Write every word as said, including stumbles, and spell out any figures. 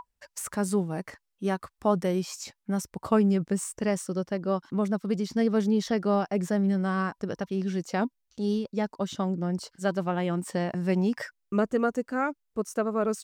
wskazówek, jak podejść na spokojnie, bez stresu do tego, można powiedzieć, najważniejszego egzaminu na tym etapie ich życia i jak osiągnąć zadowalający wynik. Matematyka, podstawowa roz,